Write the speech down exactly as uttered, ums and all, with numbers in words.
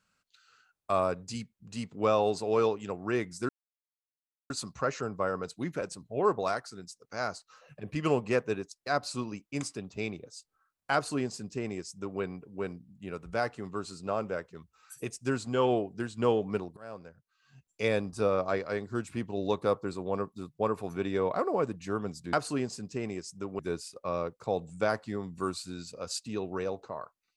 uh, deep, deep wells, oil, you know, rigs. There's some pressure environments. We've had some horrible accidents in the past, and people don't get that it's absolutely instantaneous. Absolutely instantaneous. The when when you know the vacuum versus non-vacuum, it's there's no there's no middle ground there. And uh, I, I encourage people to look up. There's a wonderful wonderful video. I don't know why the Germans do absolutely instantaneous. The this uh, called vacuum versus a steel rail car.